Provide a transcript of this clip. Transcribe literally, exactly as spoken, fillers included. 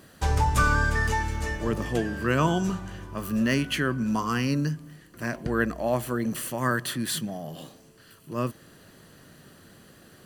Were the whole realm of nature mine, that were an offering far too small. Love